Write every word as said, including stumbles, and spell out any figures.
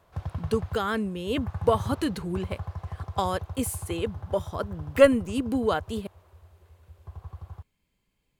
دکان میں بہت دھول ہے اور اس سے بہت گندی بو آتی ہے۔